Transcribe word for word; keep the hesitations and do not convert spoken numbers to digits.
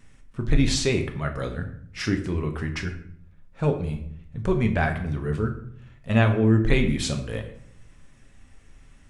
For pity's sake, my brother, shrieked the little creature, help me and put me back into the river, and I will repay you some day.